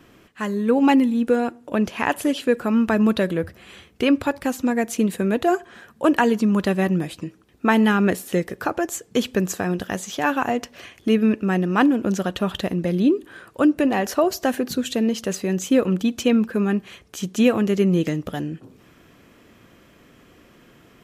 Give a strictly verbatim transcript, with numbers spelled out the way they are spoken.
Hallo meine Liebe und herzlich willkommen bei Mutterglück, dem Podcast-Magazin für Mütter und alle, die Mutter werden möchten. Mein Name ist Silke Koppitz, ich bin zweiunddreißig Jahre alt, lebe mit meinem Mann und unserer Tochter in Berlin und bin als Host dafür zuständig, dass wir uns hier um die Themen kümmern, die dir unter den Nägeln brennen.